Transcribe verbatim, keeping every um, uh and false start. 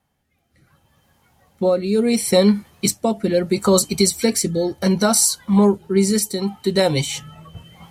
Polyurethane is popular because it is flexible and thus more resistant to damage.